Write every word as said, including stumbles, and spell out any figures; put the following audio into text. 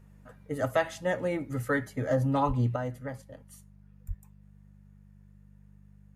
It is affectionately referred to as "Noggy" by its residents.